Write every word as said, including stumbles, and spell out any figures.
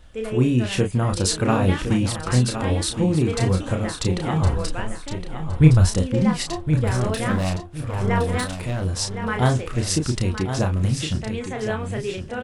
We should not ascribe these principles wholly to a corrupted heart. We must at least account for them from the most careless and precipitate examination.